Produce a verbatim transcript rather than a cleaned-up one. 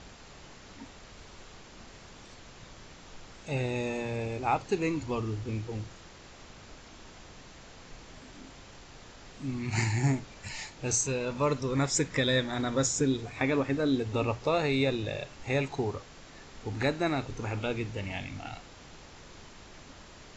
آه لعبت بينج برضه، بينج بونج. مم. بس برضه نفس الكلام، انا بس الحاجه الوحيده اللي اتدربتها هي ال... هي الكوره، وبجد انا كنت بحبها جدا يعني. ما